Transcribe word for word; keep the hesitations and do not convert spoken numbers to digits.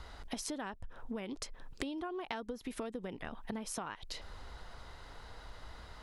I stood up, went, leaned on my elbows before the window, and I saw it.